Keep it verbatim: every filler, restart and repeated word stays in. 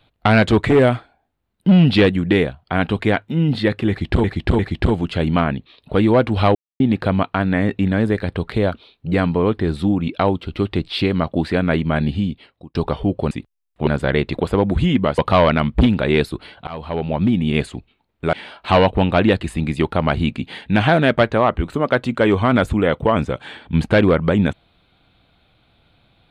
anatokea nje ya Judea, anatokea nje ya kile kitovu, kitovu, kitovu cha imani. Kwa hiyo watu hawaamini kama ana, inaweza ikatokea jambo lote zuri au chochote chema kuhusiana na imani hii kutoka huko Nazareti. Kwa sababu hii basi wakawa wanampinga Yesu au hawamwamini Yesu. Hawakuangalia kisingizio kama hiki. Na hayo nayapata wapi? Ukisoma katika Yohana sura ya kwanza mstari wa arobaini